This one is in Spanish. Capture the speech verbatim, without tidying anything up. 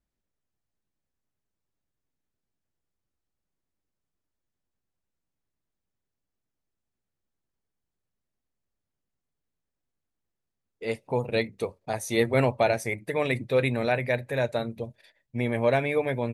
Es correcto, así es. Bueno, para seguirte con la historia y no largártela tanto, mi mejor amigo me contó